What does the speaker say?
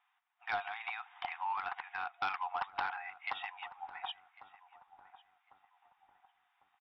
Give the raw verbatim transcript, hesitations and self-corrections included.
Galoidio llegó a la ciudad algo más tarde ese mismo mes.